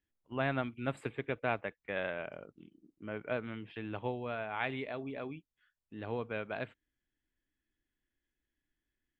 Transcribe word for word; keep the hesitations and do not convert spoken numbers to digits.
والله انا بنفس الفكره بتاعتك. آه، ما بيبقى مش اللي هو عالي قوي قوي، اللي هو بقى